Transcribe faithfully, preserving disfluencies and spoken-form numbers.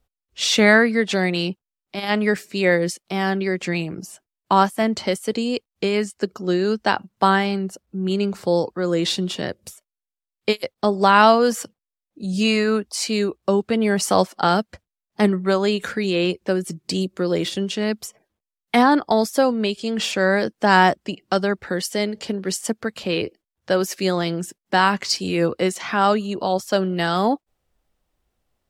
Share your journey and your fears and your dreams. Authenticity is the glue that binds meaningful relationships. It allows you to open yourself up and really create those deep relationships, and also making sure that the other person can reciprocate those feelings back to you is how you also know